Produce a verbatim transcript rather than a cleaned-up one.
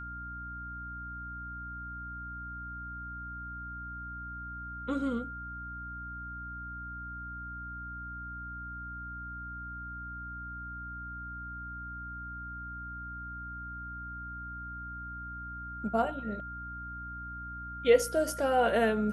Ujú. Vale. ¿Y esto está em,